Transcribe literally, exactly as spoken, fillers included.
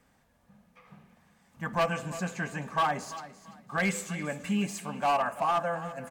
Dear brothers and sisters in Christ, grace to you and peace from God our Father and